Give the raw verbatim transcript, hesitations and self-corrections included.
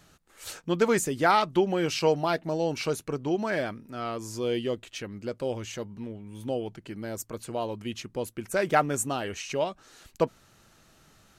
Ну, дивися, я думаю, що Майк Мелоун щось придумає а, з Йокічем для того, щоб, ну, знову-таки не спрацювало двічі поспіль це. Я не знаю, що. Тобто